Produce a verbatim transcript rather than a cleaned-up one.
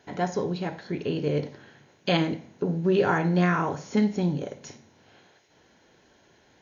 That's what we have created, and we are now sensing it.